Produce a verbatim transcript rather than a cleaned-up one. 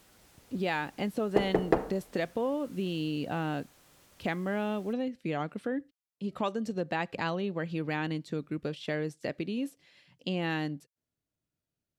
Yeah, and so then Restrepo, the uh, camera, what are they, videographer? He crawled into the back alley where he ran into a group of sheriff's deputies, and